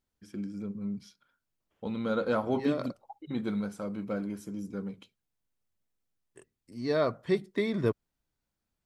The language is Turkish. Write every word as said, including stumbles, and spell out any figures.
belgesel izlememiz. Onu merak ya hobi, Ya hobi midir mesela bir belgesel izlemek? ya pek değil de